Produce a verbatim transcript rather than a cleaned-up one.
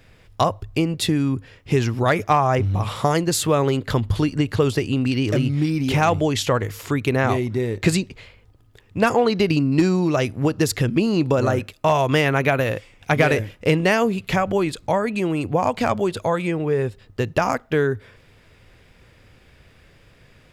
up into his right eye, mm-hmm. behind the swelling, completely closed it immediately. Immediately. Cowboy started freaking out. Yeah, he did. Because he, not only did he knew like what this could mean, but right. like, oh man, I gotta, I gotta. Yeah. And now he, Cowboy's arguing, while Cowboy's arguing with the doctor,